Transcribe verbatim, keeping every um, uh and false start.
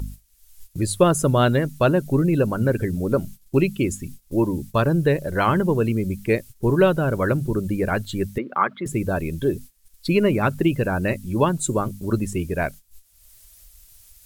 விசுவாசமான பல குறுநில மன்னர்கள் மூலம் புலிகேசி ஒரு பரந்த இராணுவ வலிமை மிக்க பொருளாதார வளம் பொருந்திய இராச்சியத்தை ஆட்சி செய்தார் என்று சீன யாத்ரீகரான யுவான்சுவாங் உறுதி செய்கிறார்.